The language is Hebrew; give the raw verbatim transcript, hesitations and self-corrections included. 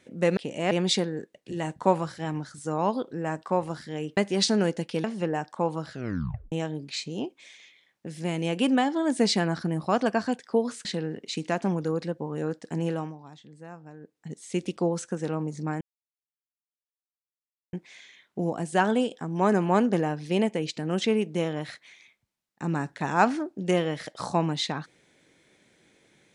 באמת כאב של לעקוב אחרי המחזור, לעקוב אחרי, באמת יש לנו את הכלים ולעקוב אחרי הרגשי, ואני אגיד מעבר לזה שאנחנו יכולות לקחת קורס של שיטת המודעות לפוריות, אני לא מורה של זה, אבל עשיתי קורס כזה לא מזמן, הוא עזר לי המון המון בלהבין את ההשתנות שלי דרך המעקב, דרך חום השחר,